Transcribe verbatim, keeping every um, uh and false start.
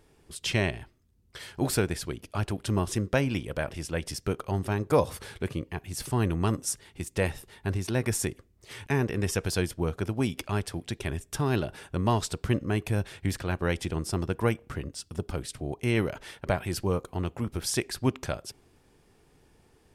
chair. Also this week, I talked to Martin Bailey about his latest book on Van Gogh, looking at his final months, his death and his legacy. And in this episode's Work of the Week, I talked to Kenneth Tyler, the master printmaker who's collaborated on some of the great prints of the post-war era, about his work on a group of six woodcuts.